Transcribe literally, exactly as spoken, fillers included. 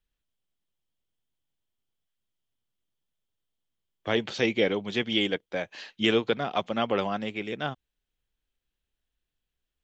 भाई सही कह रहे हो, मुझे भी यही लगता है। ये लोग ना अपना बढ़वाने के लिए ना